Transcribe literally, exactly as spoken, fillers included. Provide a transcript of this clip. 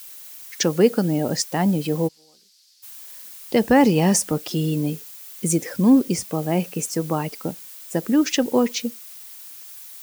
що виконує останню його волю. Тепер я спокійний, зітхнув із полегкістю батько, заплющив очі.